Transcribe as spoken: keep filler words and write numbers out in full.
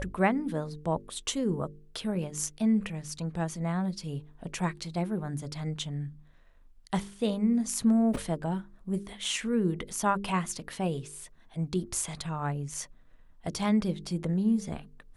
Grenville's box too, a curious, interesting personality, attracted everyone's attention. A thin, small figure with a shrewd, sarcastic face and deep-set eyes, attentive to the music,